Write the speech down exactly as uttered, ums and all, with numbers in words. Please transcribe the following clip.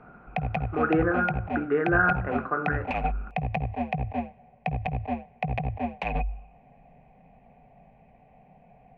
Modena, Videla, and Conrad.